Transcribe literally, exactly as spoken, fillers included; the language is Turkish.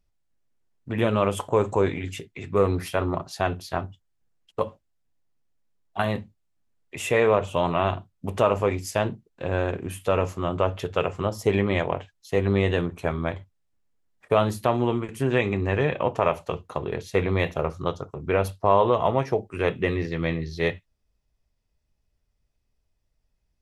Biliyorsun orası koy koy ilçe bölmüşler ma- semt semt. So- Aynı şey var sonra bu tarafa gitsen e, üst tarafına Datça tarafına Selimiye var. Selimiye de mükemmel. Şu an İstanbul'un bütün zenginleri o tarafta kalıyor. Selimiye tarafında takılıyor. Biraz pahalı ama çok güzel denizli menizli.